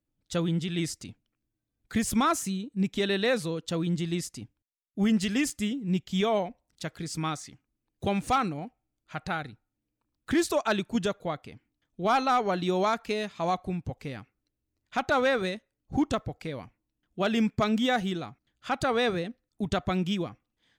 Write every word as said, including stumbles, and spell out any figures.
cha uinjilisti. Krismasi ni kielelezo cha uinjilisti. Uinjilisti ni kioo cha Krismasi. Kwa mfano, hatari. Kristo alikuja kwake, wala walio wake hawakumpokea. Hata wewe hutapokewa. Walimpangia hila, hata wewe utapangiwa.